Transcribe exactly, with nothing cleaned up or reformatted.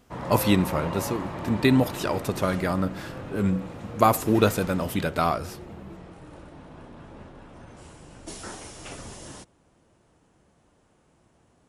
Auf jeden Fall. Das, den, den mochte ich auch total gerne. Ähm, war froh, dass er dann auch wieder da ist.